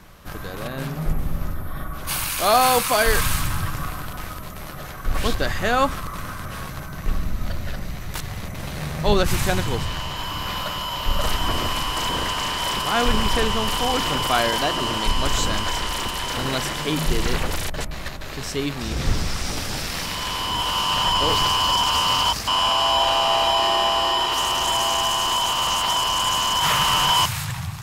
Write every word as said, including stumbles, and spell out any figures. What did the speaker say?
Put that in. Oh, fire! What the hell? Oh, that's his tentacles. Why would he set his own forge on fire? That doesn't make much sense. Unless Kate did it to save me. Oh.